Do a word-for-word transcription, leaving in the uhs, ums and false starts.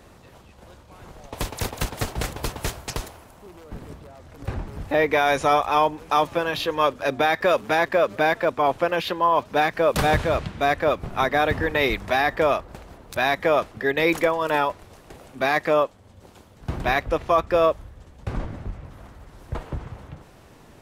Hey guys, I'll I'll I'll finish him up. Back up, back up, back up. I'll finish him off. Back up, back up, back up. I got a grenade. Back up, back up. Grenade going out. Back up. Back the fuck up.